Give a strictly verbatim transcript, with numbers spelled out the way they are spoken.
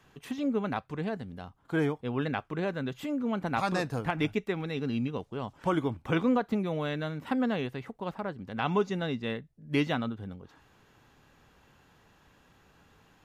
추징금은 납부를 해야 됩니다. 그래요? 예, 원래 납부를 해야 되는데 추징금은 다 납부 다, 다 냈기 때문에 이건 의미가 없고요. 벌금. 벌금 같은 경우에는 사면에 의해서 효과가 사라집니다. 나머지는 이제 내지 않아도 되는 거죠.